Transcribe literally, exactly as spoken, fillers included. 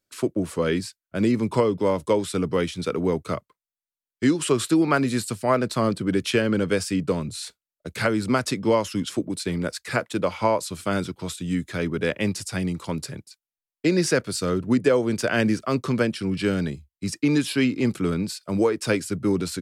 football phrase, and even choreograph goal celebrations at the World Cup. He also still manages to find the time to be the chairman of S E Dons, a charismatic grassroots football team that's captured the hearts of fans across the U K with their entertaining content. In this episode, we delve into Andy's unconventional journey, his industry influence, and what it takes to build a